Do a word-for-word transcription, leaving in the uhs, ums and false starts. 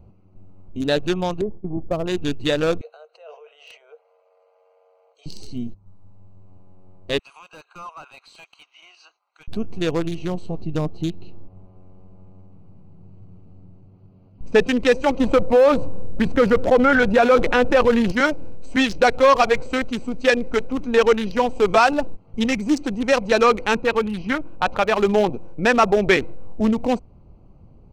Il a demandé si vous parlez de dialogue interreligieux ici. Êtes-vous d'accord avec ceux qui disent que toutes les religions sont identiques ? C'est une question qui se pose, puisque je promeus le dialogue interreligieux. Suis-je d'accord avec ceux qui soutiennent que toutes les religions se valent ? Il existe divers dialogues interreligieux à travers le monde, même à Bombay, où nous constatons